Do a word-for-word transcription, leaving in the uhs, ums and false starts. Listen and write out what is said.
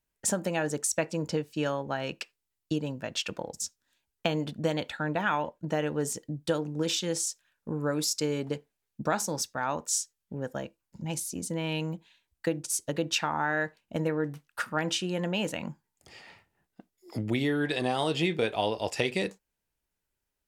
something I was expecting to feel like eating vegetables. And then it turned out that it was delicious roasted Brussels sprouts with like nice seasoning, good a good char, and they were crunchy and amazing. Weird analogy, but I'll I'll take it.